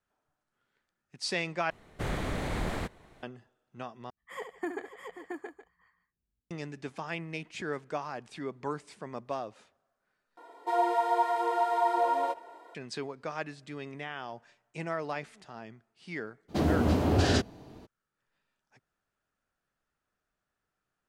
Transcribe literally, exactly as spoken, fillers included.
It's saying, God, not mine. In the divine nature of God through a birth from above. And so what God is doing now in our lifetime here on earth.